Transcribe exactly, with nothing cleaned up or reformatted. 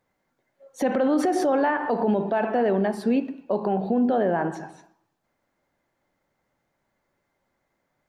Se produce sola o como parte de una suite o conjunto de danzas.